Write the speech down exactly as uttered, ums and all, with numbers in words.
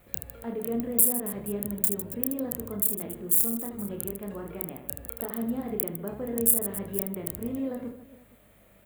Adegan Reza Rahadian mencium Prilly Latuconsina itu sontak menggegerkan warganet. Tak hanya adegan baper Reza Rahadian dan Prilly Latuconsina,